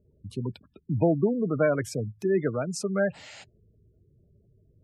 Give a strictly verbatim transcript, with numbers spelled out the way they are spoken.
Je moet voldoende beveiligd zijn tegen ransomware.